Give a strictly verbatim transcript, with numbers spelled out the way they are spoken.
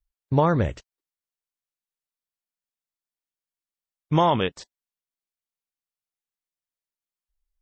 Marmot. Marmot.